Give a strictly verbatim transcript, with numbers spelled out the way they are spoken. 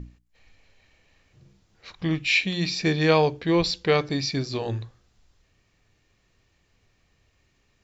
включи сериал пес пятый сезон